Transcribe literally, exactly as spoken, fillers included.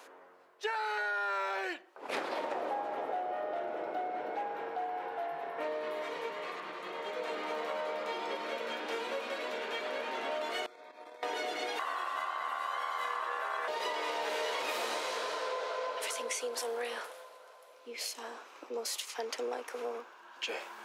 Jade! Everything seems unreal. You, sir, are most phantom-like of all. Jade.